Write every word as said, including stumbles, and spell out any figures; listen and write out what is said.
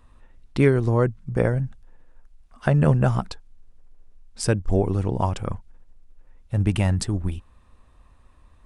"Dear Lord Baron, I know not," said poor little Otto, and began to weep.